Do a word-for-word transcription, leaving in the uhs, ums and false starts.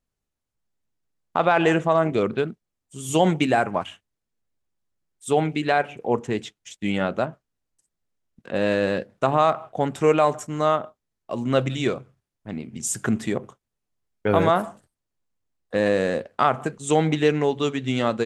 Haberleri falan gördün. Zombiler var. Zombiler ortaya çıkmış dünyada. Ee, daha kontrol altına alınabiliyor. Hani bir sıkıntı yok. Evet. Ama e, artık zombilerin olduğu bir dünyada